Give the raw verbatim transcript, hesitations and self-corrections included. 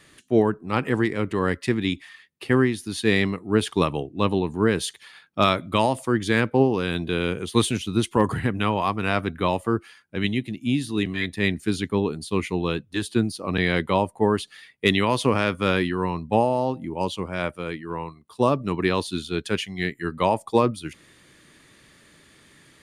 sport, not every outdoor activity carries the same risk level, level of risk. Uh, golf, for example, and uh, as listeners to this program know, I'm an avid golfer. I mean, you can easily maintain physical and social uh, distance on a uh, golf course, and you also have uh, your own ball. You also have uh, your own club. Nobody else is uh, touching your golf clubs. There's